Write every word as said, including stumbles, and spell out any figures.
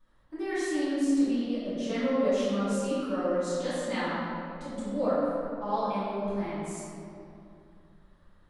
There seems to be a general wish among seed growers just now to dwarf all annual plants.